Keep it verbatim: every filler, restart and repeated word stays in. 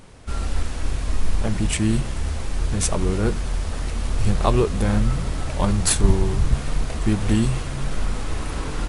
M P three is uploaded, you can upload them onto Weebly